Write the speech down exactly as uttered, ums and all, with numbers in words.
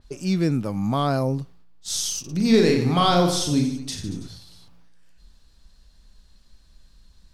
even the mild, even a mild sweet tooth.